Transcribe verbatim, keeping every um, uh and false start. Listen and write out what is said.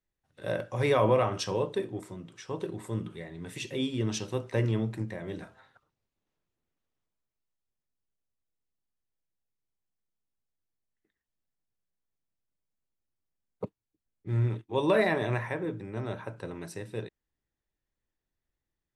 آه، هي عبارة عن شواطئ وفندق، شاطئ وفندق، يعني مفيش أي نشاطات تانية ممكن تعملها. مم، والله يعني أنا حابب إن أنا حتى لما أسافر